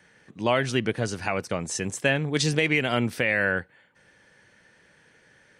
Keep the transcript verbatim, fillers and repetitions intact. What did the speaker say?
largely because of how it's gone since then, which is maybe an unfair